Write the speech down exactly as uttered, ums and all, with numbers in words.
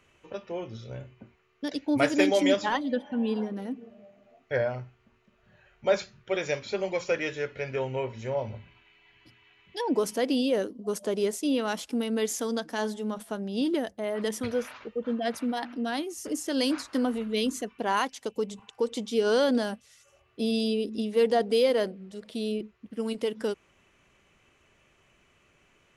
para todos, né? E convive na intimidade momentos... da família, né? É. Mas, por exemplo, você não gostaria de aprender um novo idioma? Não, gostaria. Gostaria sim. Eu acho que uma imersão na casa de uma família é, deve ser uma das oportunidades ma- mais excelentes de ter uma vivência prática, codi- cotidiana e, e verdadeira do que para um intercâmbio.